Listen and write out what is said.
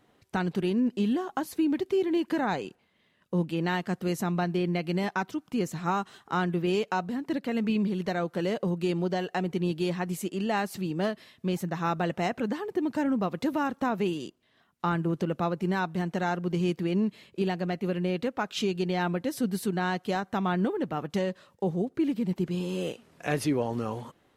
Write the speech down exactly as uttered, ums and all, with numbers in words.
තනතුරින් ඉල්ලා අස්වීමට තීරණය කරයි. ඔහුගේ නායකත්වයේ සම්බන්ධයෙන් නැගෙන අතෘප්තිය සහ ආණ්ඩුවේ අභ්‍යන්තර කැළඹීම් හෙළිදරව් කළ ඔහුගේ මුදල් ඇමතිනියගේ හදිසි ඉල්ලා අස්වීම මේ සඳහා බලපෑ ප්‍රධානතම කරුණු බවට වාර්තා වේ. ආණ්ඩුව තුළ පවතින අභ්‍යන්තර අර්බුද හේතුවෙන් ඊළඟ මැතිවරණයට පක්ෂය ගෙන යාමට සුදුසු නායකයා තමන් නොවන බවට ඔහු පිළිගෙන තිබේ. As you all know,